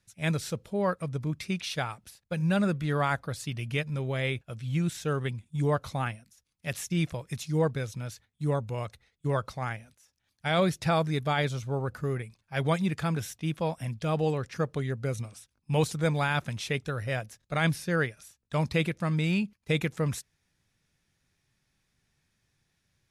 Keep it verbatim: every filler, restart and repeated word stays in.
and the support of the boutique shops, but none of the bureaucracy to get in the way of you serving your clients. At Stifel, it's your business, your book, your clients. I always tell the advisors we're recruiting, I want you to come to Stifel and double or triple your business. Most of them laugh and shake their heads, but I'm serious. Don't take it from me. Take it from